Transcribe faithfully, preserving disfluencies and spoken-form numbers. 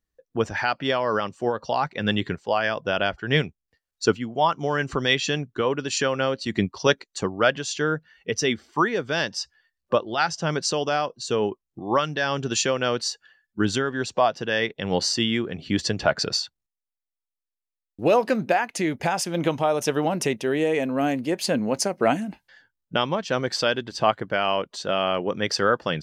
with a happy hour around four o'clock, and then you can fly out that afternoon. So if you want more information, go to the show notes. You can click to register. It's a free event, but last time it sold out. So run down to the show notes, reserve your spot today, and we'll see you in Houston, Texas. Welcome back to Passive Income Pilots, everyone. Tate Duryea and Ryan Gibson. What's up, Ryan? Not much. I'm excited to talk about uh, what makes our airplanes